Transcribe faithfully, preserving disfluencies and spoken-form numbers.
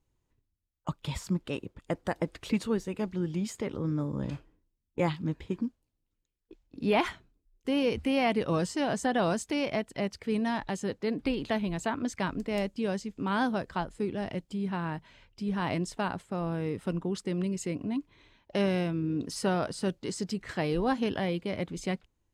orgasmegab, at, der, at klitoris ikke er blevet ligestillet med, øh, ja, med pikken? Ja, det, det er det også, og så er der også det, at, at kvinder, altså den del, der hænger sammen med skammen, det er, at de også i meget høj grad føler, at de har, de har ansvar for, for den gode stemning i sengen, ikke? Øhm, så, så, så de kræver heller ikke, at hvis jeg